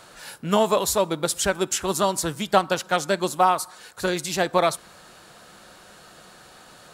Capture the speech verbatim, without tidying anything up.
Nowe osoby bez przerwy przychodzące. Witam też każdego z was, kto jest dzisiaj po raz